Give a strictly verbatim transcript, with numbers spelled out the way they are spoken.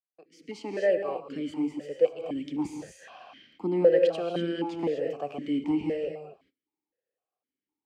スペシャルライブを開催させていただきます。このような貴重な機会をいただけて大変